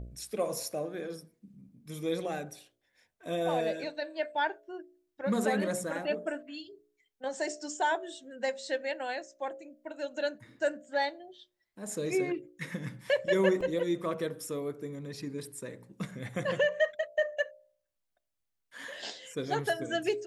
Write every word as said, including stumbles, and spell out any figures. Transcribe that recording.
destroços, talvez, dos dois lados. Olha, eu da minha parte, pronto, Mas é olha, se perder, engraçado. perdi. Não sei se tu sabes, deves saber, não é? O Sporting perdeu durante tantos anos Ah, sei, sei. que Eu, eu e qualquer pessoa que tenha nascido este século. já Sabemos estamos todos. habituados